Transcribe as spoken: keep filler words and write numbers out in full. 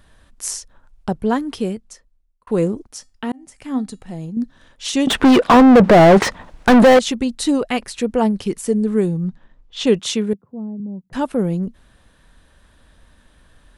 A blanket, quilt and counterpane should be on the bed, and there should be two extra blankets in the room should she require more covering.